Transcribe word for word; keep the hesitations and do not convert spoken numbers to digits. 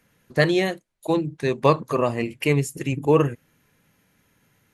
تانية كنت بكره الكيمستري كره